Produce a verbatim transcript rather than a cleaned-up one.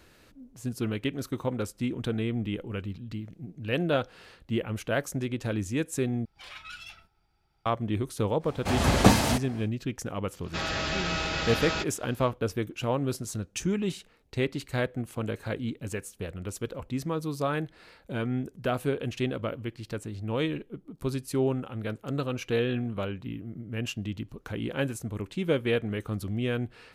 sind zu dem Ergebnis gekommen, dass die Unternehmen, die oder die, die Länder, die am stärksten digitalisiert sind, haben die höchste Roboterdichte, die sind in der niedrigsten Arbeitslosigkeit. Der Effekt ist einfach, dass wir schauen müssen, dass natürlich Tätigkeiten von der K I ersetzt werden. Und das wird auch diesmal so sein. Ähm, dafür entstehen aber wirklich tatsächlich neue Positionen an ganz anderen Stellen, weil die Menschen, die die K I einsetzen, produktiver werden, mehr konsumieren,